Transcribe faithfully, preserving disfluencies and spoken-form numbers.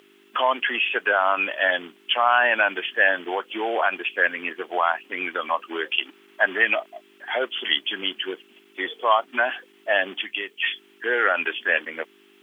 countries sit down and try and understand what your understanding is of why things are not working. And then hopefully to meet with his partner and to get her understanding of